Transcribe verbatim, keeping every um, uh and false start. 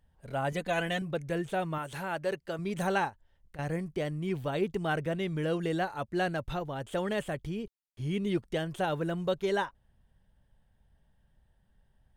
राजकारण्यांबद्दलचा माझा आदर कमी झाला, कारण त्यांनी वाईट मार्गाने मिळवलेला आपला नफा वाचवण्यासाठी हीन युक्त्यांचा अवलंब केला.